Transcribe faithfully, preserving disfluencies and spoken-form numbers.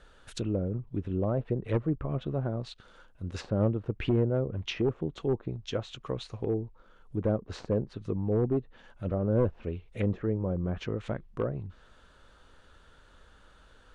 Left alone, with life in every part of the house, and the sound of the piano and cheerful talking just across the hall, without the sense of the morbid and unearthly entering my matter-of-fact brain.